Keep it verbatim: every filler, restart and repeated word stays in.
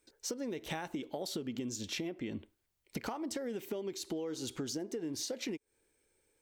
something that Kathy also begins to champion. The commentary the film explores is presented in such an